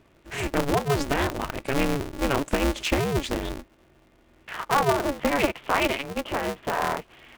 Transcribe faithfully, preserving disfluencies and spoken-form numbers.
And what was that like? I mean, you know, things changed then. Oh, well, it was very exciting because uh,